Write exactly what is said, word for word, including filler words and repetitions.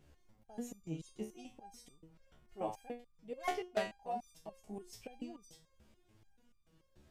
percentage is equals to profit divided by cost of goods produced.